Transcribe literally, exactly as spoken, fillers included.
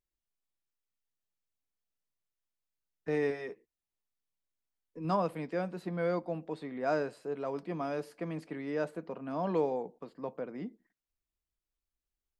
Eh, no, definitivamente sí me veo con posibilidades. Eh, La última vez que me inscribí a este torneo lo, pues, lo perdí.